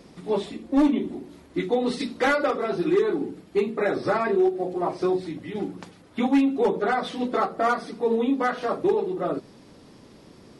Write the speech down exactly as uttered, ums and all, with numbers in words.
fosse único, e como se cada brasileiro, empresário ou população civil, que o encontrasse o tratasse como embaixador do Brasil.